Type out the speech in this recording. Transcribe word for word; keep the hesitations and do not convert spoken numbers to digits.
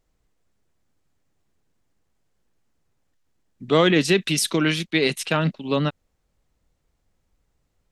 Böylece psikolojik bir etken kullanarak